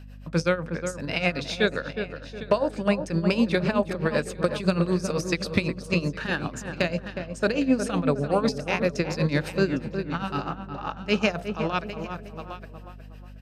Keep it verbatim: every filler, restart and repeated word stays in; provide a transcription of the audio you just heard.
preservatives and added sugar, both linked to major health risks, but you're going to lose those sixteen pounds, okay? So they use some of the worst additives in your food. Uh, they have a lot of